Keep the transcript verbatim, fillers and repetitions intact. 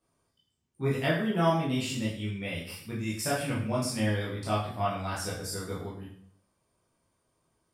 With every nomination that you make, with the exception of one scenario that we talked upon in the last episode that we'll